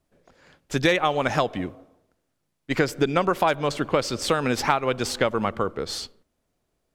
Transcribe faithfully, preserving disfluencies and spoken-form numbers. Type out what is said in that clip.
Today, I want to help you, because the number five most requested sermon is, how do I discover my purpose?